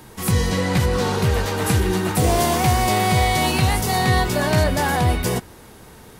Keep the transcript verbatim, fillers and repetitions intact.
Today is never like